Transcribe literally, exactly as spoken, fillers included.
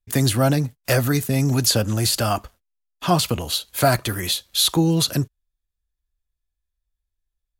things running, everything would suddenly stop. Hospitals, factories, schools, and